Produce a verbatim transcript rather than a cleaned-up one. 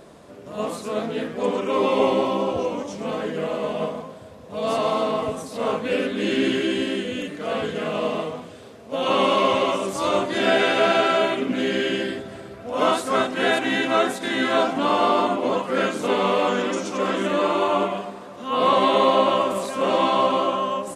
Авства непорочная, Авства великая, Авства верных, Авства двери райские нам отверзающая,